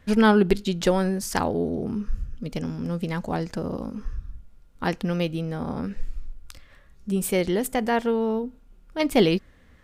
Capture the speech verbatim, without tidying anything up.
Jurnalul lui Bridget Jones sau, uite, nu, nu vine cu alt, alt nume din, din seriile astea, dar înțelegi.